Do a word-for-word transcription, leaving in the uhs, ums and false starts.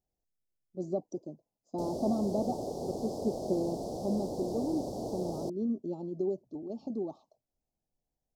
بالضبط كده. فطبعًا بدأ بقصة هُم كلّهم كانوا عاملين يعني duetto واحد وواحدة.